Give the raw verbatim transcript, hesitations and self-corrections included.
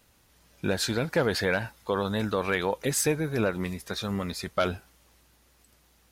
La ciudad cabecera, Coronel Dorrego, es sede de la administración municipal.